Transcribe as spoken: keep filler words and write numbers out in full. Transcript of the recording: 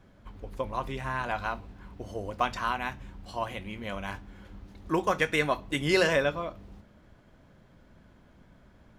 ผมส่งรอบที่ห้าแล้วครับโอ้โหตอนเช้านะพอเห็นอีเมลนะลุกออกจากเตียงแบบอย่างนี้เลยแล้วก็